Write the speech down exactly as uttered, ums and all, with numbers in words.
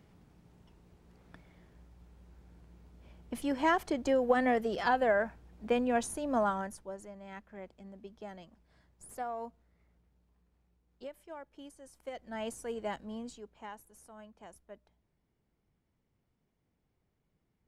If you have to do one or the other, then your seam allowance was inaccurate in the beginning. So if your pieces fit nicely, that means you pass the sewing test. But